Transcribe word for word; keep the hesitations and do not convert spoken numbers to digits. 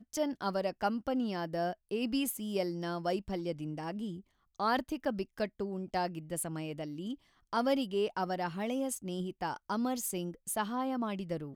ಬಚ್ಚನ್ ಅವರ ಕಂಪನಿಯಾದ ಎಬಿಸಿಎಲ್ ನ ವೈಫಲ್ಯದಿಂದಾಗಿ ಆರ್ಥಿಕ ಬಿಕ್ಕಟ್ಟು ಉಂಟಾಗಿದ್ದ ಸಮಯದಲ್ಲಿ ಅವರಿಗೆ ಅವರ ಹಳೆಯ ಸ್ನೇಹಿತ ಅಮರ್ ಸಿಂಗ್ ಸಹಾಯ ಮಾಡಿದರು.